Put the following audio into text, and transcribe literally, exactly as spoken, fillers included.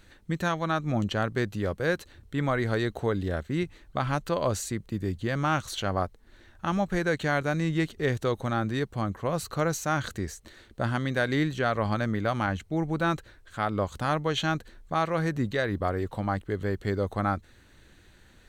می‌تواند منجر به دیابت، بیماری‌های کلیوی و حتی آسیب دیدگی مغز شود. اما پیدا کردن یک اهدا کننده پانکراس کار سختی است. به همین دلیل جراحان میلا مجبور بودند خلاق‌تر باشند و راه دیگری برای کمک به وی پیدا کنند.